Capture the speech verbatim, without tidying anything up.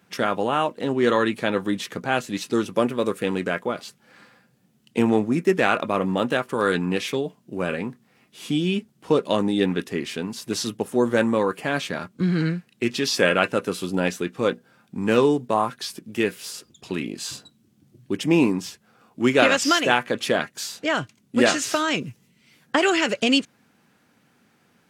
travel out, and we had already kind of reached capacity. So there was a bunch of other family back west. And when we did that, about a month after our initial wedding, he put on the invitations, this is before Venmo or Cash App, mm-hmm. it just said, I thought this was nicely put, no boxed gifts, please. Which means we got a stack money. of checks. Yeah, which yes. is fine. I don't have any